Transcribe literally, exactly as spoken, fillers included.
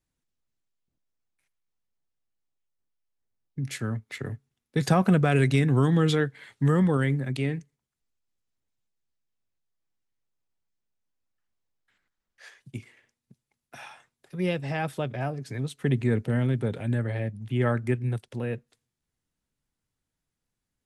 True, true. They're talking about it again. Rumors are rumoring again. We have Half-Life Alex, and it was pretty good apparently, but I never had V R good enough to play it.